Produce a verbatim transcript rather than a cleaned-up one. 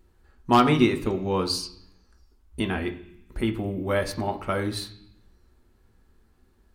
My immediate thought was, you know, people wear smart clothes